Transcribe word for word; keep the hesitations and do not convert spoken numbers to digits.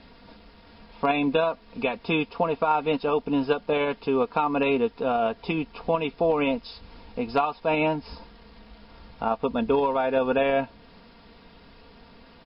framed up. You got two twenty-five inch openings up there to accommodate a, uh, two twenty-four inch exhaust fans. I'll put my door right over there.